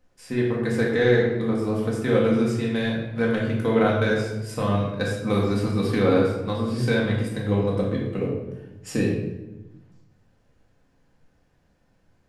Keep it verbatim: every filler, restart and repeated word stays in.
Sí, porque sé que los dos festivales de cine de México grandes son es- los de esas dos ciudades. No sé si C M X tenga uno también, pero sí.